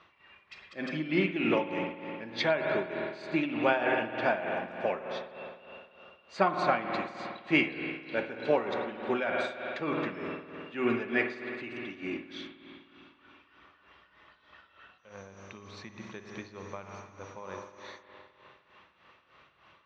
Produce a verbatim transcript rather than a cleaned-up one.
And illegal logging and charcoal still wear and tear on the forest. Some scientists fear that the forest will collapse totally during the next fifty years. Uh, to see different species of birds in the forest.